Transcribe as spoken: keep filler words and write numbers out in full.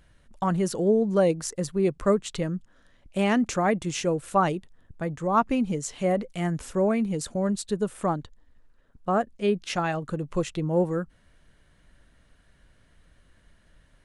on his old legs as we approached him, and tried to show fight by dropping his head and throwing his horns to the front, but a child could have pushed him over.